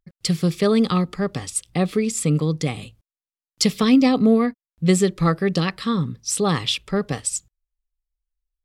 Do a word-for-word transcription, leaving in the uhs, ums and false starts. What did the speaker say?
to fulfilling our purpose every single day. To find out more, visit parker.com slash purpose.